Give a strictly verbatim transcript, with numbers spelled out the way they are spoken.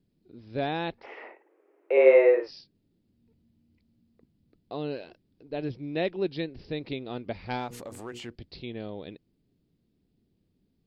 That is uh, that is negligent thinking on behalf of Richard Pitino and